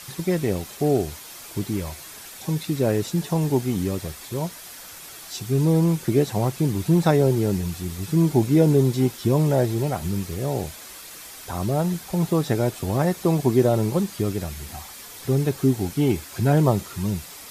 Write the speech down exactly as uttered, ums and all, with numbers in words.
소개되었고 곧이어 청취자의 신청곡이 이어졌죠. 지금은 그게 정확히 무슨 사연이었는지 무슨 곡이었는지 기억나지는 않는데요. 다만 평소 제가 좋아했던 곡이라는 건 기억이 납니다. 그런데 그 곡이 그날만큼은